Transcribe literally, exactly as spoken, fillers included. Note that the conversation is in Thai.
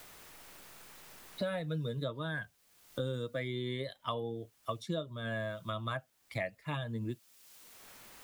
ใช่ มันเหมือนกับว่า เออ ไปเอา เอาเชือกมา มามัดแขนข้างหนึ่ง หรือ